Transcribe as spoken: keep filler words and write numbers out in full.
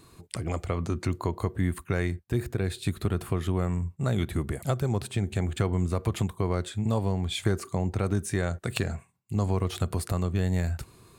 tak naprawdę tylko kopiuj wklej tych treści, które tworzyłem na YouTubie. A tym odcinkiem chciałbym zapoczątkować nową świecką tradycję, takie noworoczne postanowienie.